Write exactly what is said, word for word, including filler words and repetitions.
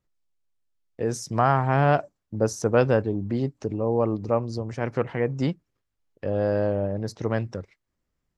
اسمعها، بس بدل البيت اللي هو الدرامز ومش عارف ايه الحاجات دي، آه انسترومنتال.